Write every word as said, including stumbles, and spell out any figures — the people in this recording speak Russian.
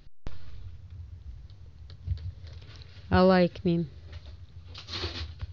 а like me